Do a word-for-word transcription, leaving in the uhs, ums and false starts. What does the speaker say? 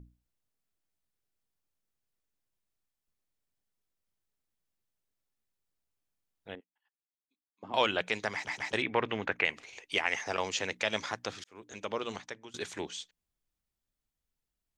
أيوة. ما هقول لك انت محتاج فريق برضو متكامل. يعني احنا لو مش هنتكلم حتى في الفلوس، انت برضو محتاج جزء فلوس.